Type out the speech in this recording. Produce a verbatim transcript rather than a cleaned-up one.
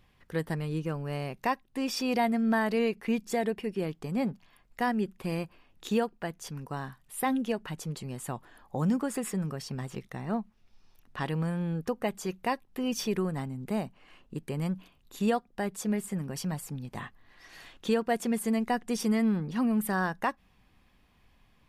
그렇다면 이 경우에 깍듯이라는 말을 글자로 표기할 때는 까 밑에 기역 받침과 쌍기역 받침 중에서 어느 것을 쓰는 것이 맞을까요? 발음은 똑같이 깍듯이로 나는데 이때는 기역 받침을 쓰는 것이 맞습니다. 기역 받침을 쓰는 깍듯이는 형용사 깍